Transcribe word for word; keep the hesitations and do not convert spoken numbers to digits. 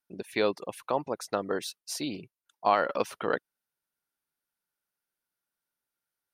in the field of complex numbers C are of correct